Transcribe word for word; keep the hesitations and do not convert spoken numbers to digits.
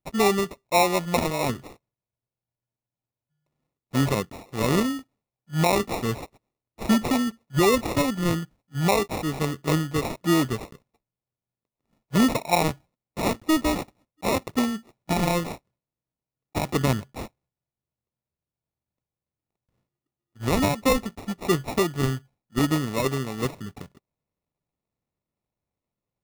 moment all of my life. Is a trained Marxist teaching your children Marxism in the school district. These are activists acting as academics. You're not going to teach your children reading, writing, or arithmetic.